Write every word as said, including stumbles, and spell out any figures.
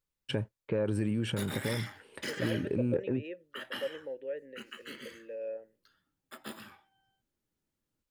كريزوليوشن، انت فاهم. انت عارف ال ال بيفكرني ال بايه؟ بيفكرني بموضوع ان ال ال ال